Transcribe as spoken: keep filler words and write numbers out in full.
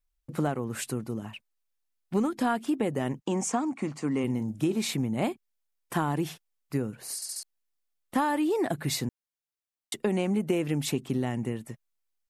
yapılar oluşturdular. Bunu takip eden insan kültürlerinin gelişimine tarih diyoruz. Tarihin akışını önemli devrim şekillendirdi.